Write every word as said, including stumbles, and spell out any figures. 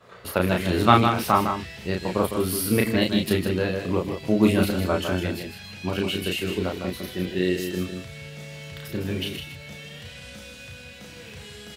Stawiam się z wami sam, po prostu zmyknę i coś będę pół godziny nie walczyłem, więc może mi się coś uda w końcu z tym, z tym, z tym wymyślić.